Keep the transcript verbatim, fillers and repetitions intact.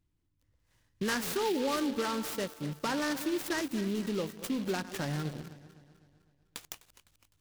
Na so one brown circle balance inside the middle of two black triangles.